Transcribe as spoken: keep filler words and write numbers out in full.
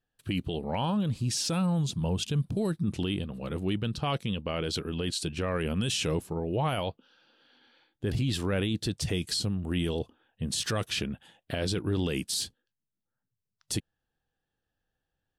people wrong, and he sounds, most importantly, and what have we been talking about as it relates to Jari on this show for a while, that he's ready to take some real instruction as it relates to